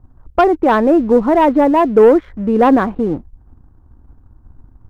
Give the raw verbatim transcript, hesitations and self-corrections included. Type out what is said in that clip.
पण त्याने गुहराजाला दोष दिला नाही.